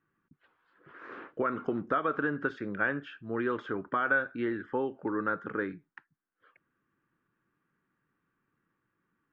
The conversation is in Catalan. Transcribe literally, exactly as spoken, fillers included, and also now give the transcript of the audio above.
Quan comptava trenta-cinc anys morí el seu pare i ell fou coronat rei.